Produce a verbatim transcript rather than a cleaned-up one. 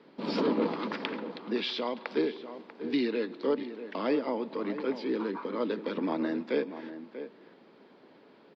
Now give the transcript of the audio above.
de șapte directori ai autorității electorale permanente